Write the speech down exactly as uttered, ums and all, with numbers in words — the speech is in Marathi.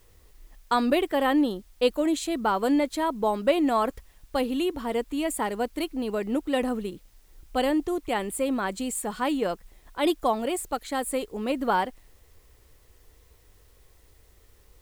आंबेडकरांनी एकोणीसशे बावन्नच्या बॉम्बे नॉर्थ पहिली भारतीय सार्वत्रिक निवडणूक लढवली, परंतु त्यांचे माजी सहाय्यक आणि काँग्रेस पक्षाचे उमेदवार